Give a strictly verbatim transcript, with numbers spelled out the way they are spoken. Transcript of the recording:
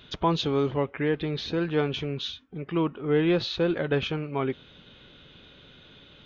responsible for creating cell junctions include various cell adhesion molecules.